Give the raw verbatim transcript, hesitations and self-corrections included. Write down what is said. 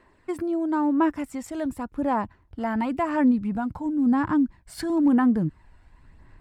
कलेजनि उनाव माखासे सोलोंसाफोरा लानाय दाहारनि बिबांखौ नुना आं सोमो नांदों।